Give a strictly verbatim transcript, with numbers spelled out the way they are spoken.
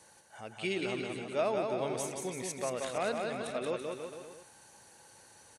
הגיל המבוגר הוא גורם הסיכון מספר אחד למחלות